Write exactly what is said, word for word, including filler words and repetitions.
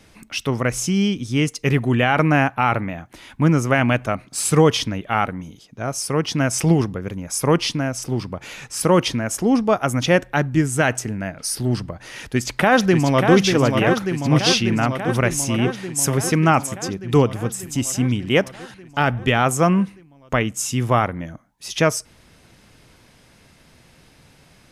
что в России есть регулярная армия. Мы называем это срочной армией, да, срочная служба, вернее, срочная служба. Срочная служба означает обязательная служба. То есть каждый То есть молодой каждый человек, каждый мужчина каждый в России каждый с восемнадцати до двадцати семи лет обязан пойти в армию. Сейчас